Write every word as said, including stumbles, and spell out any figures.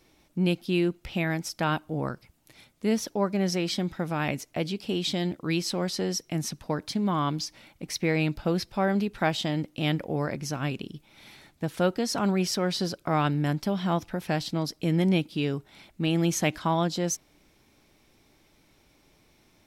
N I C U Parents dot org. This organization provides education, resources, and support to moms experiencing postpartum depression and or anxiety. The focus on resources are on mental health professionals in the N I C U, mainly psychologists,